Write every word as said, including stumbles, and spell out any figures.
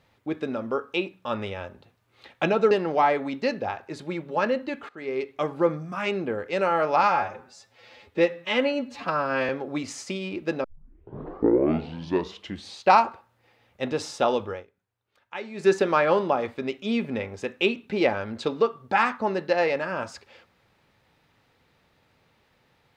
with the number eight on the end. Another reason why we did that is we wanted to create a reminder in our lives that anytime we see the number, causes us to stop and to celebrate. I use this in my own life in the evenings at eight p m to look back on the day and ask,